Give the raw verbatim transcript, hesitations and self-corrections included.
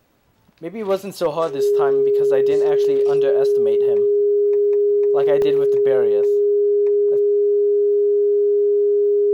Maybe it wasn't so hard this time because I didn't actually underestimate him. Like I did with the Barrios.